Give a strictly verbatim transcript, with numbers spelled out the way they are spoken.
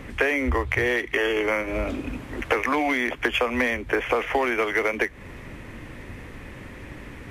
Ritengo che eh, per lui specialmente star fuori dal grande